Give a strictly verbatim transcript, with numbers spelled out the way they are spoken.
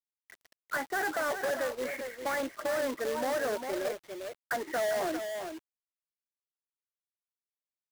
I thought about whether we should find coins and mortals in it, and so on.